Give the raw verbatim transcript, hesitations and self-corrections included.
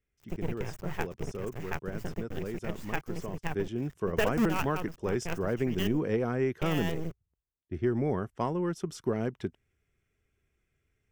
You can hear a special episode where Brad Smith lays out Microsoft's vision for a vibrant marketplace driving the new A I economy. To hear more, follow or subscribe to